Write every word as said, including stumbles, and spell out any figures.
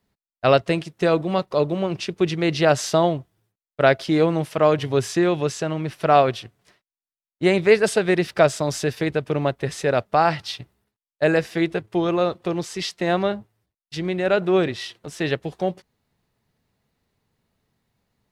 ela tem que ter alguma, algum tipo de mediação para que eu não fraude você ou você não me fraude. E em vez dessa verificação ser feita por uma terceira parte, ela é feita por, por um sistema de mineradores, ou seja, por computadores.